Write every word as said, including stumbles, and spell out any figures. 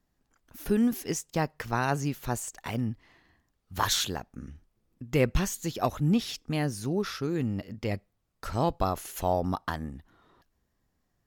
Fünf ist ja quasi fast ein Waschlappen. Der passt sich auch nicht mehr so schön der Körperform an.